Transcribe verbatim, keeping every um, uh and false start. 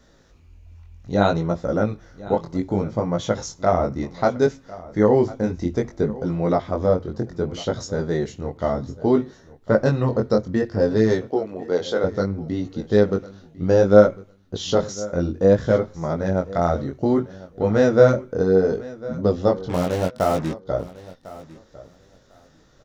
يعني مثلا وقت يكون فما شخص قاعد يتحدث، في عوض أنت تكتب الملاحظات وتكتب الشخص هذا شنو قاعد يقول، فإنه التطبيق هذا يقوم مباشرة بكتابة ماذا الشخص الآخر معناها قاعد يقول وماذا بالضبط معناها قاعد يتقال.